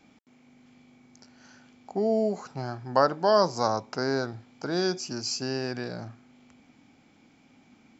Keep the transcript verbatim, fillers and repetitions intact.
кухня борьба за отель третья серия